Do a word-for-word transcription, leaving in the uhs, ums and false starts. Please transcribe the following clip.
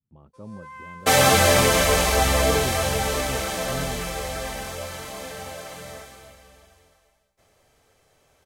म्हाका मध्यान